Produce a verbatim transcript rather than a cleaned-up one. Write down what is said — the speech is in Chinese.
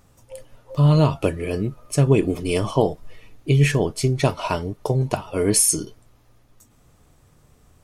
巴剌本人在位五年后因受金帐汗攻打而死。